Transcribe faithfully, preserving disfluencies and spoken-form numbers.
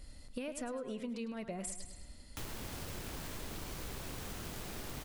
Yet I will even do my best.